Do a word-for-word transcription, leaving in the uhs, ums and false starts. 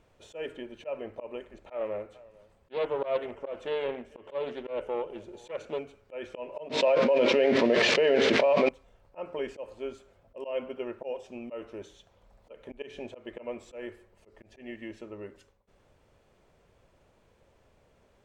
The safety of the travelling public is paramount. The overriding criterion for closure, therefore, is assessment based on on-site monitoring from experienced department and police officers aligned with the reports from motorists that conditions have become unsafe for continued use of the route.